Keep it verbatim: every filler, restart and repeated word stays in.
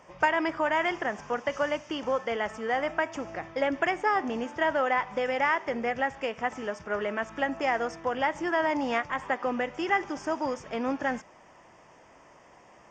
Para mejorar el transporte colectivo de la ciudad de Pachuca, la empresa administradora deberá atender las quejas y los problemas planteados por la ciudadanía hasta convertir al Tuzobús en un transporte